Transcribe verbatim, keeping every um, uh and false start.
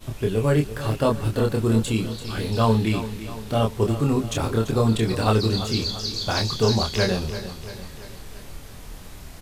పిల్లవాడి ఖాతా భద్రత గురించి భయంగా ఉండి తన పొదుపును జాగ్రత్తగా ఉంచే విధాల గురించి బ్యాంకుతో మాట్లాడాను.